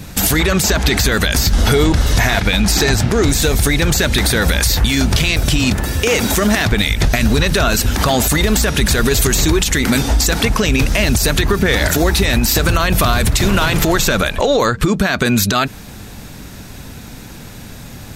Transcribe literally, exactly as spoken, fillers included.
Freedom Septic Service. Poop happens, says Bruce of Freedom Septic Service. You can't keep it from happening. And when it does, call Freedom Septic Service for sewage treatment, septic cleaning, and septic repair. four one zero, seven nine five, two nine four seven or poop happens dot com.